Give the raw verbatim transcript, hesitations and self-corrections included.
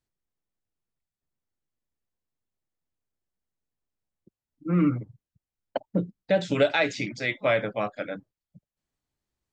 嗯，但除了爱情这一块的话，可能